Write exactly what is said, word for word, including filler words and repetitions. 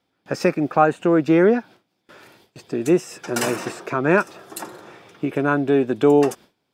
a second closed storage area. Just do this and those just come out. You can undo the door